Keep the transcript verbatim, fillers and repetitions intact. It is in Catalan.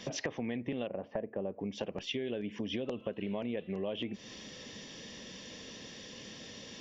que fomentin la recerca, la conservació i la difusió del patrimoni etnològic